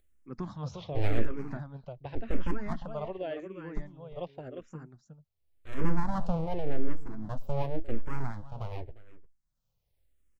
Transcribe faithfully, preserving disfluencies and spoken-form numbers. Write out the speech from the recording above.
ما تخلص خلاص والله منتهى منتهى بحبها شويه شويه انا برضه عايزين يعني نرفه نرفه عن نفسنا. انا عامه مالي مثلا بس هو ممكن تعمل عن طبعا